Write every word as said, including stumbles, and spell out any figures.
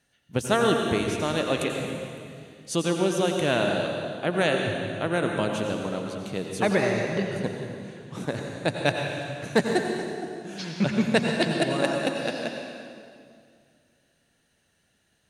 but it's not really based on it. Like it, so there was like a, I read, I read a bunch of them when I was a kid. So I read.